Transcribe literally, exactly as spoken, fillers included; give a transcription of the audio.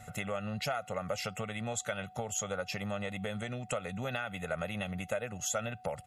Te lo ha annunciato l'ambasciatore di Mosca nel corso della cerimonia di benvenuto alle due navi della Marina Militare russa nel porto